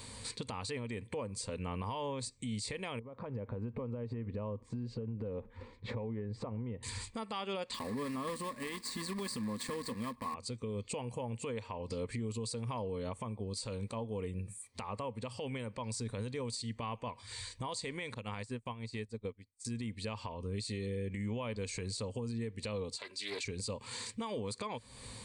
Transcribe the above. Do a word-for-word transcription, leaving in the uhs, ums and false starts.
就打线有点断层啊。然后以前两个礼拜看起来可能是断在一些比较资深的球员上面。那大家就来讨论啊，就说诶其实为什么邱总要把这个状况最好的，譬如说申浩伟啊、范国成、高国林打到比较后面的棒次，可能是六七八棒，然后前面可能还是放一些这个资历比较好的一些旅外的选手，或是一些比较有成绩的选手。那我刚好